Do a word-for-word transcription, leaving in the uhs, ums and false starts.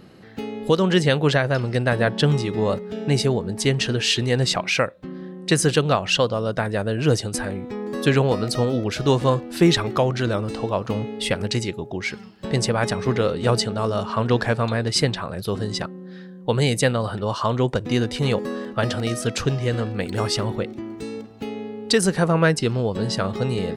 活动之前，故事 F M 跟大家征集过那些我们坚持了十年的小事儿，这次征稿受到了大家的热情参与，最终我们从五十多封非常高质量的投稿中选了这几个故事，并且把讲述者邀请到了杭州开放麦的现场来做分享。我们也见到了很多杭州本地的听友，完成了一次春天的美妙相会。这次开放麦节目，我们想和你